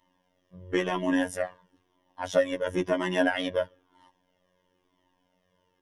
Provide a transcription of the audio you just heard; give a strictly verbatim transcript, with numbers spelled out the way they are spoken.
بلا منازع عشان يبقى في تمانية لعيبة.